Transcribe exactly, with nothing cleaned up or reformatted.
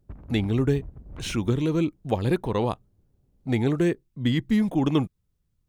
നിങ്ങളുടെ sugar level വളരെ കുറവാ, നിങ്ങളുടെ ബി.പി.യും കൂടുന്നുണ്ട്.